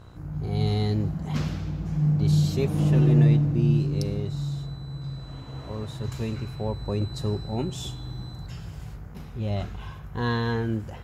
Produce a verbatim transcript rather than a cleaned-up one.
and the shift solenoid B is also twenty-four point two ohms. Yeah, and